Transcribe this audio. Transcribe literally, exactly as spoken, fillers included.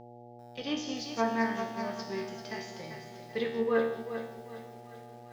It is used primarily for automotive testing, but it will work